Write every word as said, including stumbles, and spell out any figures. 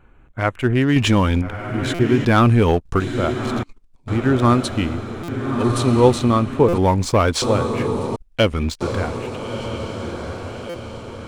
After he rejoined, we skidded downhill pretty fast. Leaders on ski, Oates and Wilson on foot alongside Sledge. Evans detached.